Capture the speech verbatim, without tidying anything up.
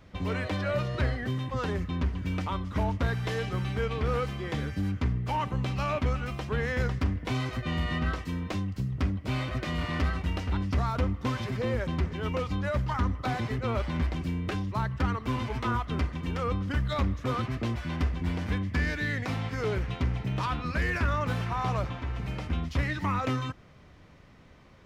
But it just ain't funny. I'm caught back in the middle again, gone from lover to friend. I try to push ahead, but still I'm backing up. It's like trying to move a mountain in a pickup truck. If it did any good, I'd lay down and holler, change my